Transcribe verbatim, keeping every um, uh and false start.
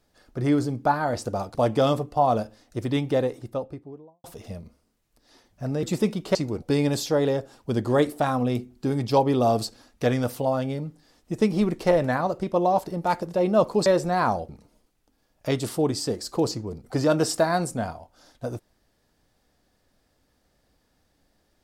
But he was embarrassed about by going for pilot. If he didn't get it, he felt people would laugh at him. And do you think he cared? He would. Being in Australia with a great family, doing a job he loves, getting the flying in. Do you think he would care now that people laughed at him back at the day? No, of course he cares now. Age of forty-six, of course he wouldn't. Because he understands now that the